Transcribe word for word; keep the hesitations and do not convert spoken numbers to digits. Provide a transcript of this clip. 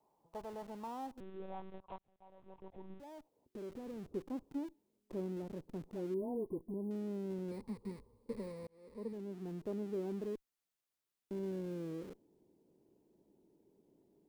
Todos los demás llevan condenados lo que publicar, pero claro, en su caso, con la responsabilidad de que tienen órdenes, montones de hombres, eh,